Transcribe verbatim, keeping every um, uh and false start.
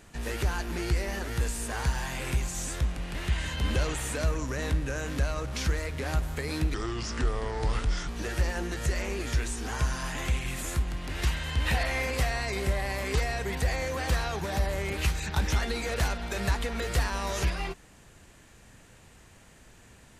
They got me in the sights. No surrender, no trigger, fingers go. Living the dangerous life. Hey, hey, hey, every day when I wake, I'm trying to get up, they're knocking me down.